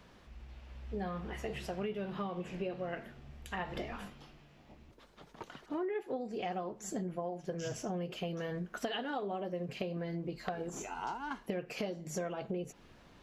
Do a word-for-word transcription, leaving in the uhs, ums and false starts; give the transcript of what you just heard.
No, I think she's like, what are you doing home? You should be at work. I have the day off. I wonder if all the adults involved in this only came in, because like, I know a lot of them came in because yeah. their kids are like needs.